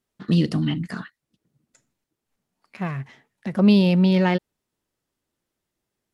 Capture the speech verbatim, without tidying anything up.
มาอยู่ตรงนั้นก่อนค่ะแต่ก็มีมีราย